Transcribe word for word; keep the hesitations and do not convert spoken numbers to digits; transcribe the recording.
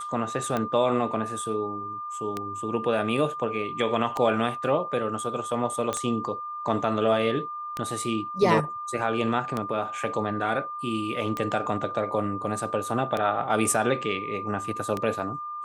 conoces su entorno, conoces su, su, su grupo de amigos, porque yo conozco al nuestro, pero nosotros somos solo cinco, contándolo a él. No sé si vos Ya. conoces a alguien más que me puedas recomendar y, e intentar contactar con, con esa persona para avisarle que es una fiesta sorpresa, ¿no?